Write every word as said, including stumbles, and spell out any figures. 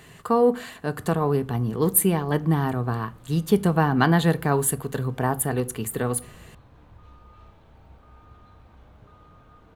ktorou je pani Lucia Lednárová Dítetová, manažérka úseku trhu práce a ľudských zdrojov.